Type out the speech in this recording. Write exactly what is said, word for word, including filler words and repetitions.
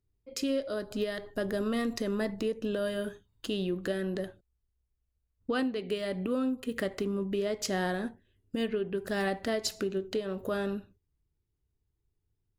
Tye ot yat pa gamente madit loyo ki i Uganda. Wandege adwong ki ka timo biacara me rudo karatac pi lutino kwan.